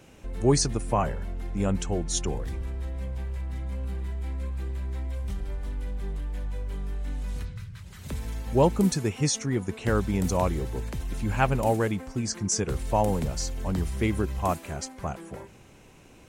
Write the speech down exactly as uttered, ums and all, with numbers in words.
Voice of the Fire, The Untold Story. Welcome to the History of the Caribbean's audiobook. If you haven't already, please consider following us on your favorite podcast platform.